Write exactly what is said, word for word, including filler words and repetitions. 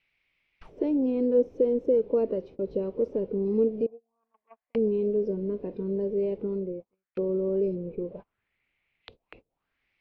Ssengendo Ssensi ekwata kifo kya kusatu mu muddiringano gwa ssengendo zonna Katonda ze yatonda ezetooloola enjuba.